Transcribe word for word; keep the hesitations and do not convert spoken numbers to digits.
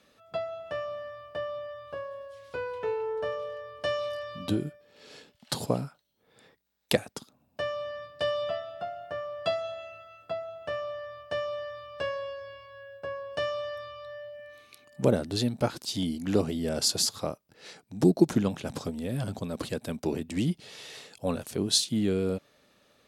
deux, trois, quatre. Voilà, deuxième partie, Gloria, ce sera beaucoup plus lent que la première, hein, qu'on a pris à tempo réduit. On l'a fait aussi euh,